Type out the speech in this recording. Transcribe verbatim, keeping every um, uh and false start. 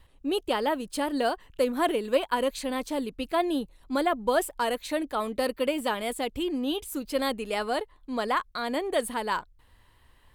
मी त्याला विचारलं तेव्हा रेल्वे आरक्षणाच्या लिपिकांनी मला बस आरक्षण काउंटरकडे जाण्यासाठी नीट सूचना दिल्यावर मला आनंद झाला.